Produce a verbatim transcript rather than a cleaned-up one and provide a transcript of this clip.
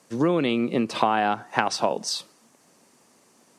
ruining entire households.